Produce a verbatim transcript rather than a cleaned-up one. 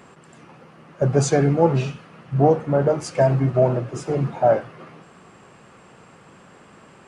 At the ceremony, both medals can be worn at the same time.